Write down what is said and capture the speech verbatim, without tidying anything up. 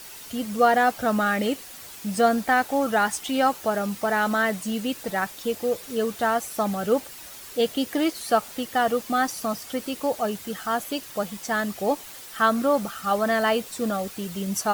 तीद्वारा प्रमाणित, जनताको राष्ट्रिय परम्परामा जीवित राखिएको एउटा समरूप, एकीकृत शक्तिका रूपमा संस्कृतिको ऐतिहासिक पहिचानको हाम्रो भावनालाई चुनौती दिन्छ।